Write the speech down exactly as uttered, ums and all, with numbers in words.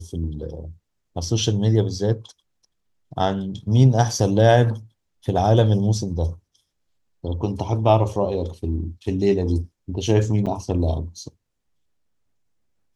في ال- على السوشيال ميديا بالذات عن مين أحسن لاعب في العالم الموسم ده. كنت حابب أعرف رأيك في ال- في الليلة دي، أنت شايف مين أحسن لاعب؟